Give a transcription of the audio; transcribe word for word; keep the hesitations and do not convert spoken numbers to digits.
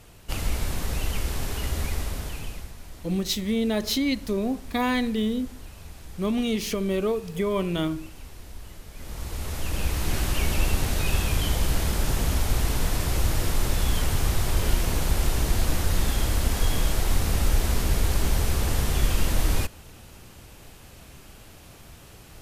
Omu kibiina kyaitu kandi n'omu ishomero ryona